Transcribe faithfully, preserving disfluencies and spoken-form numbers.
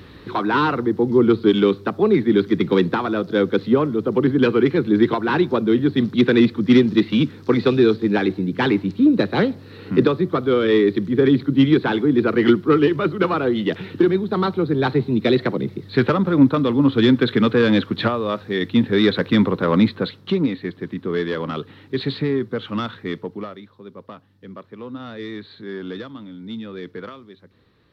Dijo hablar, me pongo los, los tapones de los que te comentaba la otra ocasión, los tapones de las orejas, les dejo hablar y cuando ellos empiezan a discutir entre sí, porque son de dos centrales sindicales distintas, ¿sabes? Mm. Entonces cuando eh, se empiezan a discutir yo salgo y les arreglo el problema, es una maravilla. Pero me gustan más los enlaces sindicales japoneses. Se estarán preguntando algunos oyentes que no te hayan escuchado hace quince días aquí en Protagonistas, ¿quién es este Tito B. Diagonal? Es ese personaje popular, hijo de papá. En Barcelona es, eh, le llaman el niño de Pedralbes.